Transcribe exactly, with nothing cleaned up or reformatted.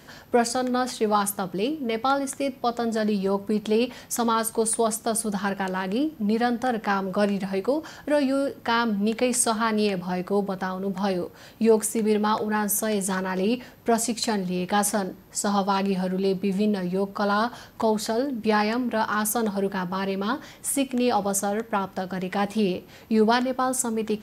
प्रसन्न श्रीवास्तवले नेपाल स्थित पतञ्जलि योगपीठले समाजको स्वस्थ सुधारका लागि निरन्तर काम गरिरहेको र यो काम निकै सराहनीय भएको बताउनुभयो। योग शिविरमा उनासय जनाले प्रशिक्षण लिएका छन्। सहभागीहरूले विभिन्न योग कला, कौशल, व्यायाम र आसनहरूका बारेमा सिक्ने अवसर प्राप्त गरेका थिए। युवा नेपाल समिति